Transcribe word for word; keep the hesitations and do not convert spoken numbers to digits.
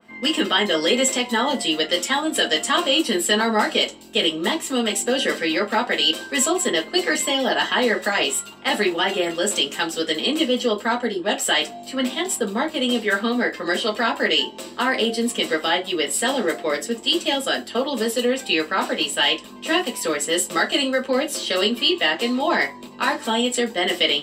We combine the latest technology with the talents of the top agents in our market. Getting maximum exposure for your property results in a quicker sale at a higher price. Every Wygand listing comes with an individual property website to enhance the marketing of your home or commercial property. Our agents can provide you with seller reports with details on total visitors to your property site, traffic sources, marketing reports, showing feedback, and more. Our clients are benefiting